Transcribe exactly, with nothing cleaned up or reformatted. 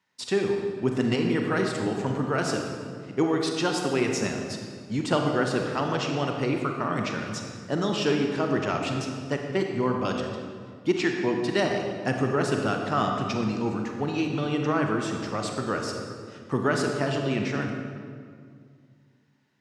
Two, with the Name Your Price tool from Progressive. It works just the way it sounds. You tell Progressive how much you want to pay for car insurance, and they'll show you coverage options that fit your budget. Get your quote today at Progressive dot com to join the over twenty-eight million drivers who trust Progressive. Progressive Casualty Insurance.